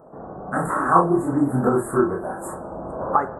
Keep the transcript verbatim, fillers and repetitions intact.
And how would you even go through with that? I